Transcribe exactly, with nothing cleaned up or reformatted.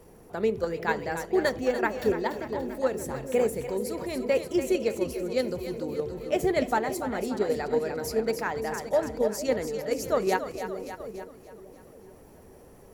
Departamento de Caldas, una tierra que late con fuerza, crece con su gente y sigue construyendo futuro. Es en el Palacio Amarillo de la Gobernación de Caldas, hoy con cien años de historia.